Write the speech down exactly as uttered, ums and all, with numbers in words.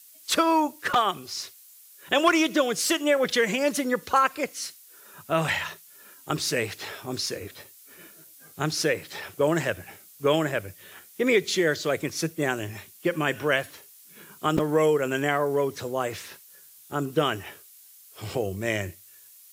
two comes. And what are you doing? Sitting there with your hands in your pockets? Oh, yeah, I'm saved. I'm saved. I'm saved. I'm going to heaven. I'm going to heaven. Give me a chair so I can sit down and get my breath on the road, on the narrow road to life. I'm done. Oh, man.